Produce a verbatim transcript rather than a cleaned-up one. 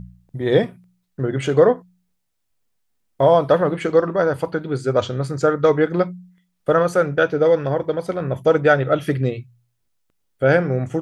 بايه؟ ما بيجيبش ايجاره. اه انت عارف ما بيجيبش ايجاره بقى الفتره دي بالذات عشان مثلا سعر الدواء بيغلى. فانا مثلا بعت دواء النهارده مثلا نفترض يعني ب ألف جنيه، فاهم؟ والمفروض